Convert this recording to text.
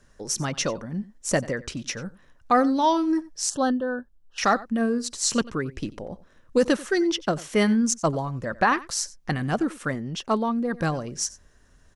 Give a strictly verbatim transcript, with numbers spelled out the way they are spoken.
My children, said their teacher, are long, slender, sharp-nosed, slippery people, with a fringe of fins along their backs and another fringe along their bellies.